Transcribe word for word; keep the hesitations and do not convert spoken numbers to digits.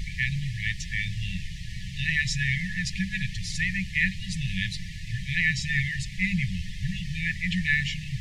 Animal rights and more. I S A R is committed to saving animals' lives through I S A R's annual Worldwide International